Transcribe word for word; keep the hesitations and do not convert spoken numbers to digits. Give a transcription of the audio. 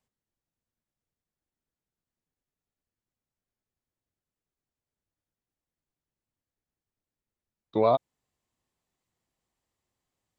Toi?